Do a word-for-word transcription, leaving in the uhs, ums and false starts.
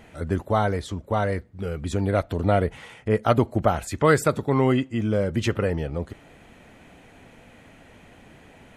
del quale, sul quale eh, bisognerà tornare eh, ad occuparsi. Poi è stato con noi il vice premier, nonché